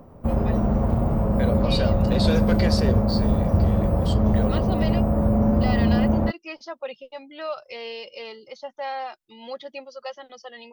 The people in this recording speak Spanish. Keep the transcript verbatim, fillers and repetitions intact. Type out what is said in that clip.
Normal. Pero, o sea, eh, eso después que se, se que el esposo murió, más ¿no? o menos, claro, no de entender que ella, por ejemplo, eh, el, ella está mucho tiempo en su casa, no sale a ningún